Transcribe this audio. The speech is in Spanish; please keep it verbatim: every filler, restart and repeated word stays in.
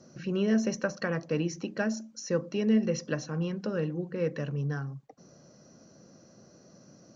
Definidas estas características, se obtiene el desplazamiento del buque determinado.